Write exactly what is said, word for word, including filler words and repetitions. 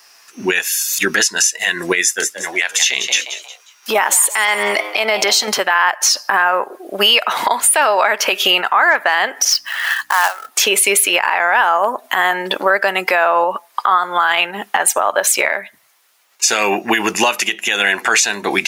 with your business in ways that, you know, we have to change. Yes. And in addition to that, uh, we also are taking our event, um, T C C I R L, and we're going to go online as well this year. So we would love to get together in person, but we